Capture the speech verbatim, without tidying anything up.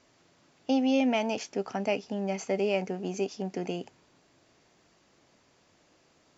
A V A managed to contact him yesterday and to visit him today